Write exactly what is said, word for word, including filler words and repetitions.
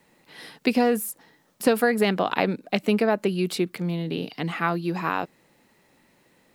Because, so for example, I'm, I think about the YouTube community and how you have